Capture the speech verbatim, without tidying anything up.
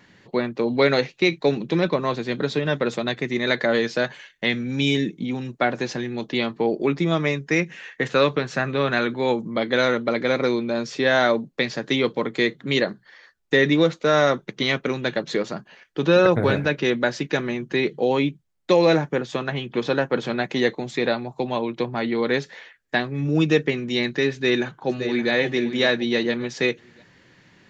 Cuento. Bueno, es que como tú me conoces, siempre soy una persona que tiene la cabeza en mil y un partes al mismo tiempo. Últimamente he estado pensando en algo, valga la, valga la redundancia, pensativo, porque mira, te digo esta pequeña pregunta capciosa. ¿Tú te has dado cuenta que básicamente hoy todas las personas, incluso las personas que ya consideramos como adultos mayores, están muy dependientes de las comodidades del día a día, llámese